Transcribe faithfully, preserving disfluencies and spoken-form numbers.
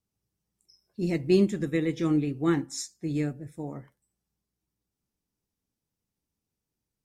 He had been to the village only once the year before.